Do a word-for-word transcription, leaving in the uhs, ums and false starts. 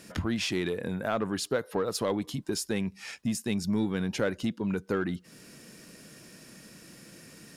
appreciate it. And out of respect for it, that's why we keep this thing, these things moving and try to keep them to thirty.